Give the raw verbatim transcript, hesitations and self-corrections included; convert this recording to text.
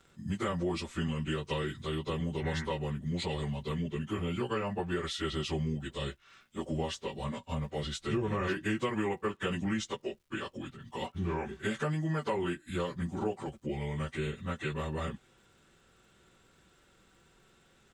mitään Voice of Finlandia tai, tai jotain muuta vastaavaa, mm. niin kuin musaohjelmaa tai muuta, niin kyllä joka jampan vieressä ja se on muukin tai joku vastaava aina, aina basisteilla. Ei, ei tarvitse olla pelkkää niin kuin listapoppia kuitenkaan. Joo. Ehkä niin kuin metalli- ja niin kuin rock-rock puolella näkee, näkee vähän vähemmän.